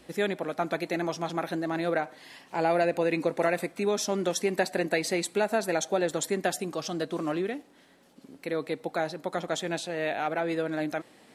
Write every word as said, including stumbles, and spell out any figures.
y por lo tanto aquí tenemos más margen de maniobra a la hora de poder incorporar efectivos. Son doscientas treinta y seis plazas, de las cuales doscientas cinco son de turno libre. Creo que pocas, en pocas ocasiones eh, habrá habido en el Ayuntamiento